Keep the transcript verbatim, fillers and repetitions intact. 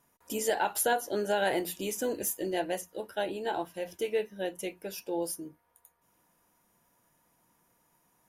Dieser Absatz unserer Entschließung ist in der Westukraine auf heftige Kritik gestoßen.